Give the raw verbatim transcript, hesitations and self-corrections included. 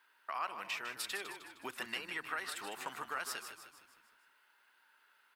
Auto insurance too, with the Name Your Price tool from Progressive.